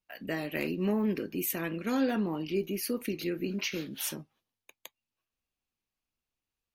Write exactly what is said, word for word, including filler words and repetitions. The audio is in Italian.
da Raimondo di Sangro alla moglie di suo figlio Vincenzo.